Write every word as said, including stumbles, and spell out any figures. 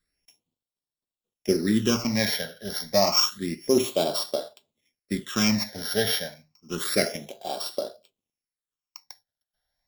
The redefinition is thus the first aspect, the transposition the second aspect.